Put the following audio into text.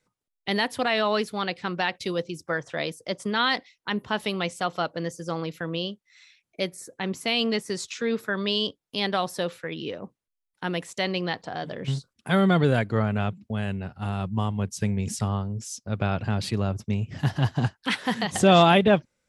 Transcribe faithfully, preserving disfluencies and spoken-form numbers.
And that's what I always want to come back to with these birthrights. It's not, I'm puffing myself up and this is only for me. It's, I'm saying this is true for me and also for you. I'm extending that to others. I remember that growing up when uh, mom would sing me songs about how she loved me. So I def-